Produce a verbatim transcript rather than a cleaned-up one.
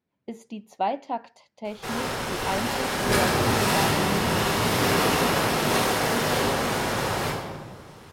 Ist die Zweitakttechnik die einzig realistische Variante?